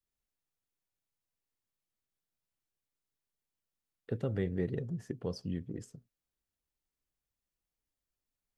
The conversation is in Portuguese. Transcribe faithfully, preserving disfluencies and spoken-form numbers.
Eu também veria desse ponto de vista.